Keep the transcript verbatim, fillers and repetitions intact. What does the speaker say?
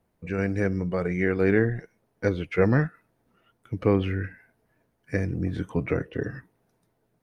Joined him about a year later as a drummer, composer, and musical director.